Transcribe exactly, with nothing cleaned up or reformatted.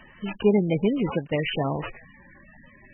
get in the hinges of their shells.